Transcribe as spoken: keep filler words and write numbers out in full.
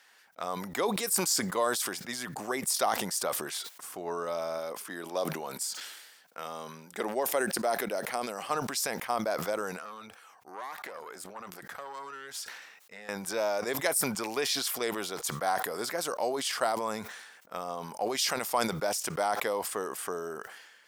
Um, go get some cigars first. These are great stocking stuffers for uh, for your loved ones. Um, go to warfighter tobacco dot com. They're one hundred percent combat veteran owned. Rocco is one of the co-owners, and uh, they've got some delicious flavors of tobacco. Those guys are always traveling, um, always trying to find the best tobacco for for